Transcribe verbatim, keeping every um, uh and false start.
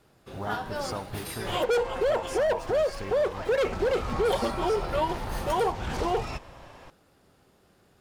Rat with self-hatred. Oh no! No! No! No!